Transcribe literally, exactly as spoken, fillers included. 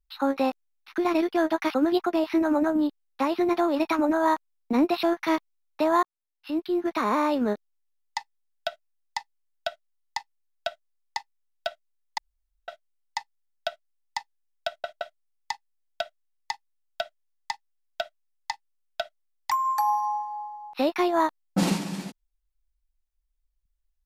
地方で作られる郷土か小麦粉ベースのものに、大豆などを入れたものは、何でしょうか？では、シンキングタイム。正解は、